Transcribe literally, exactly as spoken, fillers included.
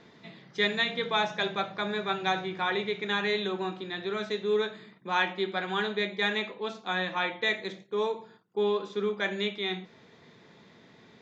चेन्नई के पास कलपक्कम में बंगाल की खाड़ी के किनारे लोगों की नजरों से दूर भारतीय परमाणु वैज्ञानिक उस हाईटेक स्टोव को शुरू करने के